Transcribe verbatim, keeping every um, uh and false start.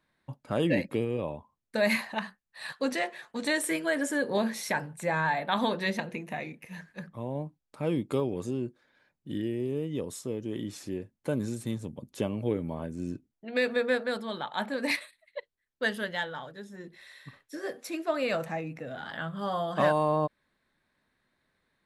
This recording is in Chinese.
哦，台语对歌哦，对啊，我觉得我觉得是因为就是我想家哎、然后我就想听台语歌。哦，台语歌我是也有涉猎一些，但你是听什么江蕙吗？还是没有没有没有没有这么老啊，对不对？不能说人家老，就是就是清风也有台语歌啊，然后还有哦